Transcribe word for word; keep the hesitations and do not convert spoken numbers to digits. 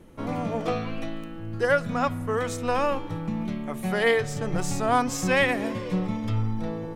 Oh, there's my first love, her face in the sunset.